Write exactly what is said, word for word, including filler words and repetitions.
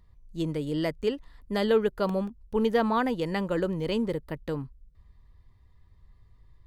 இந்த இல்லத்தில் நல்லொழுக்கமும் புனிதமான எண்ணங்களும் நிறைந்திருக்கட்டும்.